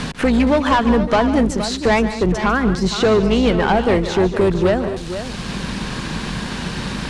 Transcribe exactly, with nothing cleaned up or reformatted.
For you will have an abundance of strength and time to show me and others your goodwill.